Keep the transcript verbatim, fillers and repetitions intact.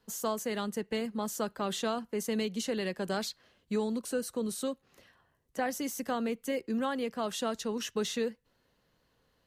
Sal Seyrantepe, Maslak Kavşağı ve S M gişelere kadar yoğunluk söz konusu. Tersi istikamette Ümraniye Kavşağı Çavuşbaşı,